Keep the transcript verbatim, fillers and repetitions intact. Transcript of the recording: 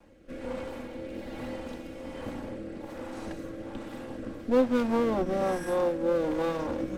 Whoa, whoa, whoa, whoa, whoa, whoa, whoa.